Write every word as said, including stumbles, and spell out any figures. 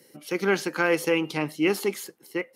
secular Sakai saying can theistic